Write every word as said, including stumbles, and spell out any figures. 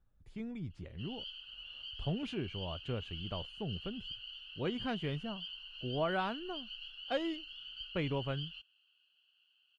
听力减弱。同事说这是一道送分题，我一看选项，果然呢 A 贝多芬